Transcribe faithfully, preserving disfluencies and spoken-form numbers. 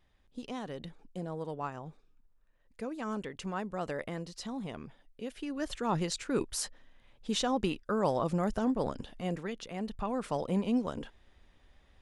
He added, in a little while, "Go yonder to my brother, and tell him, if he withdraw his troops, he shall be Earl of Northumberland, and rich and powerful in England."